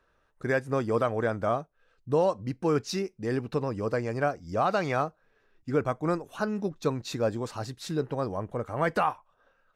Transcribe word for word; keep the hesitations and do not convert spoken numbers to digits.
그래야지 너 여당 오래 한다. 너 밑보였지? 내일부터 너 여당이 아니라 야당이야. 이걸 바꾸는 환국 정치 가지고 사십칠 년 동안 왕권을 강화했다.